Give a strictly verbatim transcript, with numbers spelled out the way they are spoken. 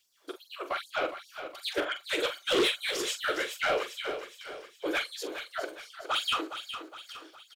Think a million ways to start with.